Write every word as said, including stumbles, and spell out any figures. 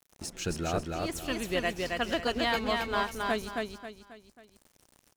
Sprzed lat. Jest czym wybierać. Każdego dnia można chodzić.